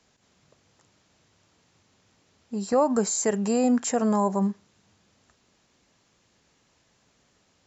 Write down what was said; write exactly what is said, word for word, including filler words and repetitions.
йога с сергеем черновым